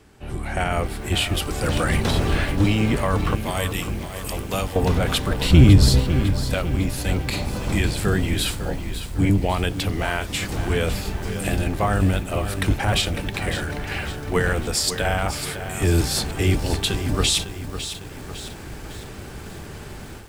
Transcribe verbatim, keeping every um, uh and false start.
who have issues with their brains. We are providing a level of expertise that we think is very useful. We wanted to match with an environment of compassionate care where the staff is able to respond